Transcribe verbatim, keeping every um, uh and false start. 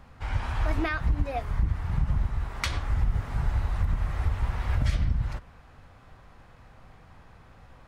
with Mountain Dew.